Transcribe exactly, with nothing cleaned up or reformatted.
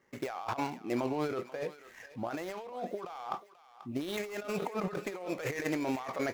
ಅಹಂ ನಿಮಗೂ ಇರುತ್ತೆ, ಮನೆಯವರು ಕೂಡ ನೀವೇನಂದ್ಕೊಂಡು ಬಿಡ್ತೀರೋ ಅಂತ ಹೇಳಿ ನಿಮ್ಮ ಮಾತನ್ನ